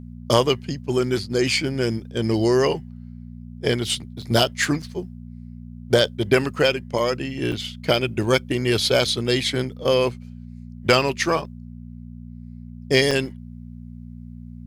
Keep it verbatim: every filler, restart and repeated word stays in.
other people in this nation and in the world, and it's, it's not truthful, that the Democratic Party is kind of directing the assassination of Donald Trump. And